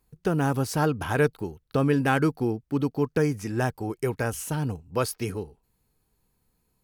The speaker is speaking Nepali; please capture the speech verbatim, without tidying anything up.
पत्तनावसाल भारतको तमिलनाडूको पुदुकोट्टई जिल्लाको एउटा सानो बस्ती हो।